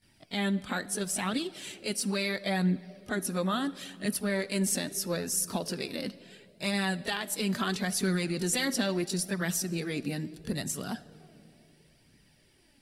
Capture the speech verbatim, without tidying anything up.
and parts of Saudi. It's where, and parts of Oman, it's where incense was cultivated. And that's in contrast to Arabia Deserta, which is the rest of the Arabian Peninsula.